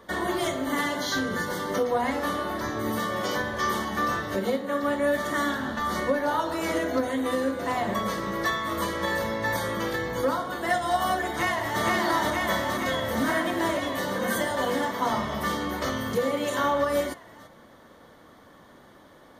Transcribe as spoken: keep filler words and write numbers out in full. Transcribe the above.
We didn't have shoes to wear, but in the winter time we'd all get a brand new pair. From the middle of the cat, money made from selling it all. Daddy always